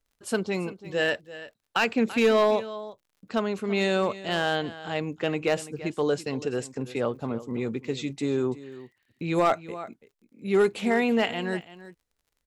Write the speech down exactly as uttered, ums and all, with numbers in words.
something, something that, that I can feel, I can feel coming from coming you, from you and, and I'm going to guess the people listening to this can feel coming from you, because you do, you are, you are you're carrying that energy